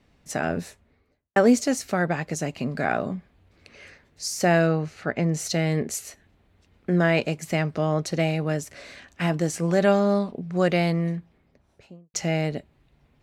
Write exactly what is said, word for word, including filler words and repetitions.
of, at least as far back as I can go. So, for instance, my example today was I have this little wooden painted